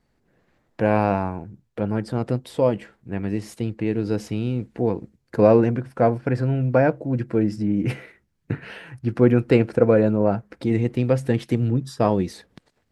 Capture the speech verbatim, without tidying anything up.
pra, pra não adicionar tanto sódio, né? Mas esses temperos assim, pô, que lá eu lembro que ficava parecendo um baiacu depois de, depois de um tempo trabalhando lá, porque retém bastante, tem muito sal isso.